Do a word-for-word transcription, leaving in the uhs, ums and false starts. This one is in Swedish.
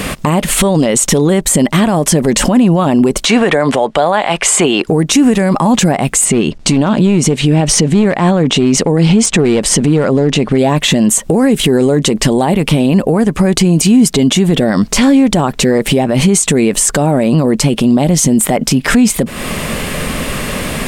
Add fullness to lips in adults over twenty-one with Juvederm Volbella X C or Juvederm Ultra X C. Do not use if you have severe allergies or a history of severe allergic reactions, or if you're allergic to lidocaine or the proteins used in Juvederm. Tell your doctor if you have a history of scarring or taking medicines that decrease the